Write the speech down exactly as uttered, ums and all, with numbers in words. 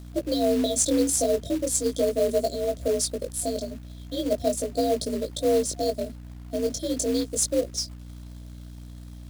But no, Masterman So purposely gave over the Arab horse with its saddle, and the pass of gold to the victorious father, and then turned to leave the sport.